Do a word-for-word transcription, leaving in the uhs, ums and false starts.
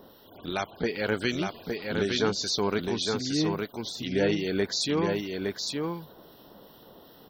La paix est revenue, la paix est revenue. Les gens se sont réconciliés, il y a eu élection, il y a eu élection.